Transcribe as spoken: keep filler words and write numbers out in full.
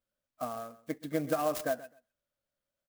Uh, Victor Gonzalez got